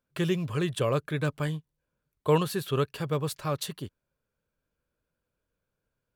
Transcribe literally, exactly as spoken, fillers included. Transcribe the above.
ସ୍ନର୍କେଲିଂ ଭଳି ଜଳ କ୍ରୀଡ଼ା ପାଇଁ କୌଣସି ସୁରକ୍ଷା ବ୍ୟବସ୍ଥା ଅଛି କି?